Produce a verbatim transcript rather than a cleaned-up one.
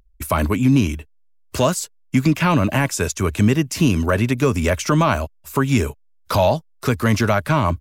you find what you need. Plus, you can count on access to a committed team ready to go the extra mile for you. Call, click Grainger dot com,